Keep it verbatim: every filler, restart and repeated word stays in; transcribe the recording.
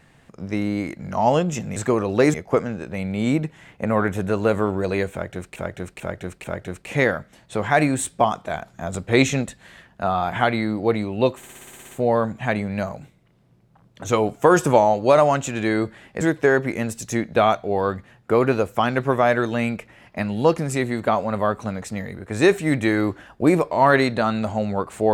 the knowledge and these go to laser equipment that they need in order to deliver really effective, effective, effective, effective care. So how do you spot that as a patient? Uh, how do you, what do you look for? How do you know? So first of all, what I want you to do is laser therapy institute dot org, go to the Find a Provider link and look and see if you've got one of our clinics near you. Because if you do, we've already done the homework for